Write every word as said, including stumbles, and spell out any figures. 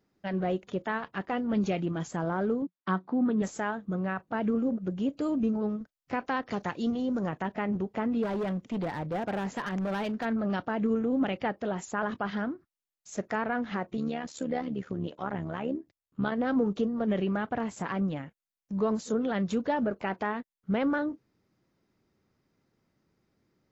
baik kita akan menjadi masa lalu. Aku menyesal mengapa dulu begitu bingung. Kata-kata ini mengatakan bukan dia yang tidak ada perasaan, melainkan mengapa dulu mereka telah salah paham. Sekarang hatinya sudah dihuni orang lain, mana mungkin menerima perasaannya. Gong Sun Lan juga berkata, memang